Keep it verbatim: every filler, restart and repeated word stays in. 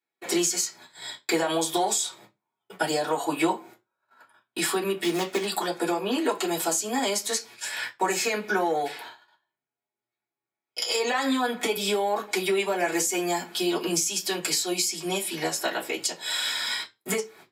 actrices. Quedamos dos, María Rojo y yo, y fue mi primer película. Pero a mí lo que me fascina de esto es, por ejemplo, el año anterior que yo iba a la reseña, quiero, insisto en que soy cinéfila hasta la fecha, de,